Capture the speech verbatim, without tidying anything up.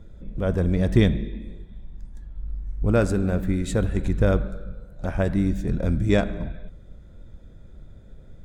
بعد المئتين، ولا زلنا في شرح كتاب أحاديث الأنبياء.